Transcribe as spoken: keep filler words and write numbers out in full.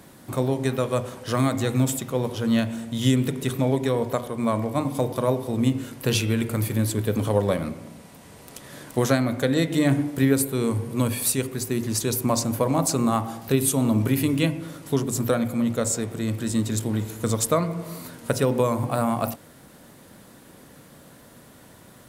Онкологиядағы жаңа диагностикалық және емдік технологиялар тақырыбына арналған халықаралық ғылыми тәжірибелік конференция өтетінін хабарлаймын. Уважаемые коллеги, приветствую вновь всех представителей средств массовой информации на традиционном брифинге Службы центральной коммуникации при Президенте Республики Казахстан. Хотел бы от